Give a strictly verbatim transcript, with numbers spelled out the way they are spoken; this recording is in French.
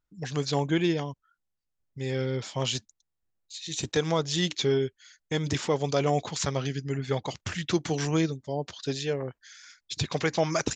Bon, je me faisais engueuler, hein. Mais euh, enfin, j'ai- j'étais tellement addict. Euh, même des fois, avant d'aller en cours, ça m'arrivait de me lever encore plus tôt pour jouer. Donc, vraiment, pour te dire, euh, j'étais complètement matrixé